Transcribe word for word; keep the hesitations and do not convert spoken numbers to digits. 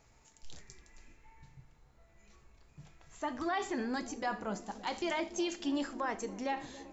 Согласен, но тебя просто оперативки не хватит для